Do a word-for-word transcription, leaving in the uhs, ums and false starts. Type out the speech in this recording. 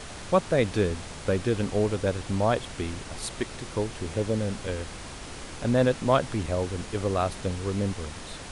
What they did, they did in order that it might be a spectacle to heaven and earth, and that it might be held in everlasting remembrance.